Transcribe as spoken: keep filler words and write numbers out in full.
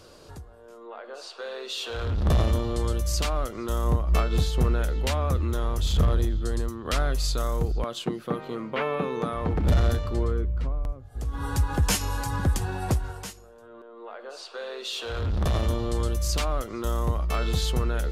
Like a spaceship, I don't wanna talk now, I just want that guap now. Shawty bring them racks out, watch me fucking ball out. Backwood coffee. Like a spaceship, I don't wanna talk now, I just want that